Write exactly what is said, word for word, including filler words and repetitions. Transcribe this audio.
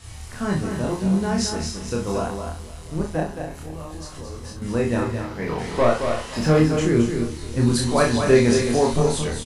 Kindly, that'll do nicely, said the lad. And with that, he pulled off his clothes and lay down in the cradle. But, to tell you the truth, it was quite as big as a four-poster.